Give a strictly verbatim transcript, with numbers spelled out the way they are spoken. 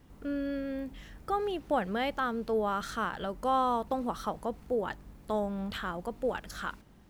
อืมก็มีปวดเมื่อยตามตัวค่ะแล้วก็ตรงหัวเข่าก็ปวดตรงเท้าก็ปวดค่ะ